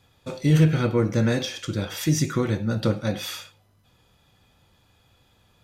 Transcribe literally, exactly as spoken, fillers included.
irreparable damage to their physical and mental health.